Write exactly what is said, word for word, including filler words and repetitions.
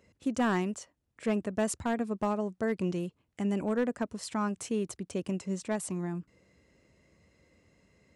He dined, drank the best part of a bottle of Burgundy, and then ordered a cup of strong tea to be taken to his dressing room.